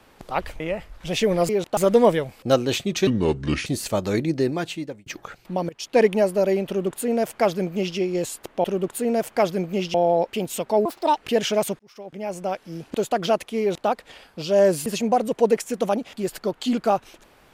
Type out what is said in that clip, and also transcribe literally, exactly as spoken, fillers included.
Tak, wie, że się u nas jeżdża zadomowią. Nadleśniczy Nadleśnictwa Dojlidy Maciej Dawiciuk. Mamy cztery gniazda reintrodukcyjne, w każdym gnieździe jest potrodukcyjne, w każdym gnieździe po pięć sokołów, które pierwszy raz opuszczą gniazda i to jest tak rzadkie, tak, że jesteśmy bardzo podekscytowani. Jest tylko kilka